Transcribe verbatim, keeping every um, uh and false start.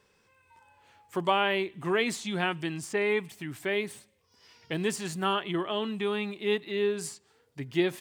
For by grace you have been saved through faith, and this is not your own doing, it is the gift